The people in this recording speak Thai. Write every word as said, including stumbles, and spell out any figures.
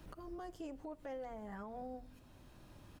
ก็เมื่อกี้พูดไปแล้ว